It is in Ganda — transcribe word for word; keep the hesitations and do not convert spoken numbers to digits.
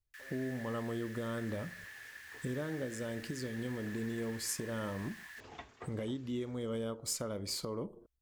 kuwummula mu Uganda era nga za nkizo nnyo mu ddiini y'Obusiraamu nga Eid emu eba ya kusala bisolo